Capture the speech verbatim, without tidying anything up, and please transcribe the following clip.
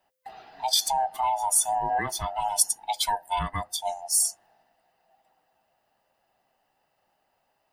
Each team plays a single match against each of the other teams.